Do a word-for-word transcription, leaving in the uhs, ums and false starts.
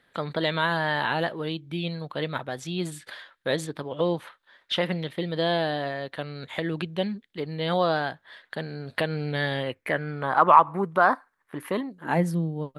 كان طالع معاه علاء ولي الدين وكريم عبد العزيز وعزت ابو عوف. شايف ان الفيلم ده كان حلو جدا، لان هو كان كان كان ابو عبود بقى في الفيلم عايزه